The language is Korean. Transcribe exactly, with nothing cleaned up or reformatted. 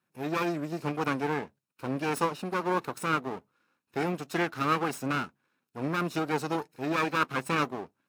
에이아이 위기 경보 단계를 경계에서 심각으로 격상하고 대응 조치를 강화하고 있으나 영남 지역에서도 에이아이가 발생하고